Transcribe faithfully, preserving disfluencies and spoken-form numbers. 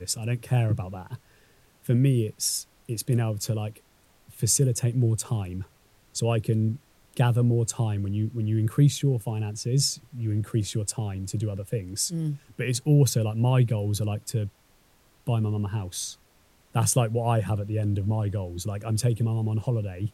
this. I don't care about that. For me, it's it's been able to like facilitate more time, so I can gather more time. When you when you increase your finances, you increase your time to do other things. Mm. But it's also like my goals are like to buy my mum a house. That's like what I have at the end of my goals. Like I'm taking my mum on holiday